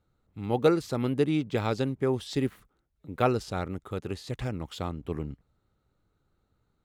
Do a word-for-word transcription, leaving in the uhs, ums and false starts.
مۄغل سمنٛدری جہازن پیٚو صِرف غلہٕ سارنہٕ خٲطرٕ سیٚٹھاہ نۄقصان تُلُن۔